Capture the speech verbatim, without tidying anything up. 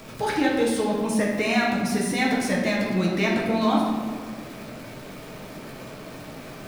Porque a pessoa com setenta, com sessenta, com setenta, com oitenta, com noventa,